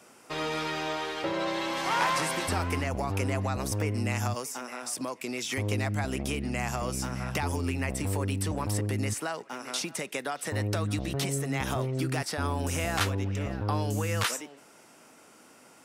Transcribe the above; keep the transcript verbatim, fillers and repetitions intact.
I just be talking that, walking that while I'm spitting that hoes. Uh-huh. Smoking this, drinking that, probably getting that hoes. Uh-huh. Dahuli nineteen forty-two, I'm sipping it slow. Uh-huh. She take it all to the throat, you be kissing that hoe. You got your own hair, own wheels.